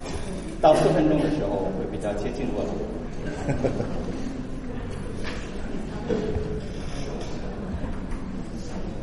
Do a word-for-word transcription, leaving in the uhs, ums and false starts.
到四分钟的时候会比较接近过来。